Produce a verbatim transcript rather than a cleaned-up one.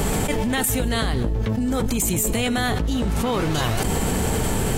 Nacional. Notisistema informa.